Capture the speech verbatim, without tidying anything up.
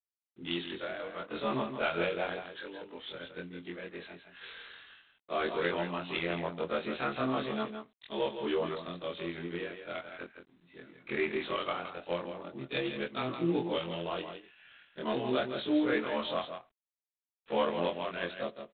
viisisataa euroa. Että sanon tälleen lähetyksen lopussa ja sitten Miki veti sen taikurihomman siihen. Mutta tota, siis hän sanoi siinä loppujuonnostaan tosi hyvin, että, että kritisoi vähän sitä formulaa, että miten ihmettä on ulkoilun laji. Ja mä luulen, että suurin osa formulafaneista